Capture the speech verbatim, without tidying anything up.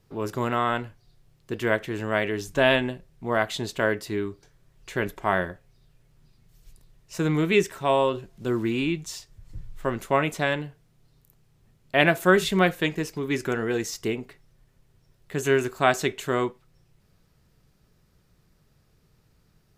what was going on. The directors and writers. Then more action started to transpire. So the movie is called The Reeds from twenty ten. And at first you might think this movie is going to really stink, because there's a classic trope